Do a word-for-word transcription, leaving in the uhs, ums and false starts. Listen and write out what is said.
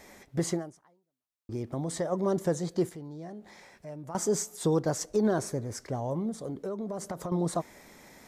bisschen ans geht. Man muss ja irgendwann für sich definieren, was ist so das Innerste des Glaubens und irgendwas davon muss auch